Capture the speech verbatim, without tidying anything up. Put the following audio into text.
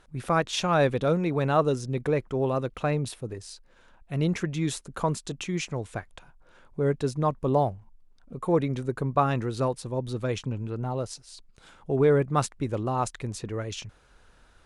We fight shy of it only when others neglect all other claims for this, and introduce the constitutional factor, where it does not belong, according to the combined results of observation and analysis, or where it must be the last consideration.